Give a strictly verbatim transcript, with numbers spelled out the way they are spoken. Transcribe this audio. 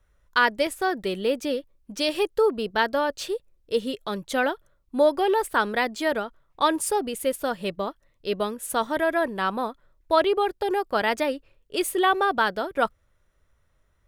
ଆଦେଶ ଦେଲେ ଯେ, ଯେହେତୁ ବିବାଦ ଅଛି, ଏହି ଅଞ୍ଚଳ ମୋଗଲ ସାମ୍ରାଜ୍ୟର ଅଂଶବିଶେଷ ହେବ ଏବଂ ସହରର ନାମ ପରିବର୍ତ୍ତନ କରାଯାଇ ଇସ୍‌ଲାମାବାଦ ର ।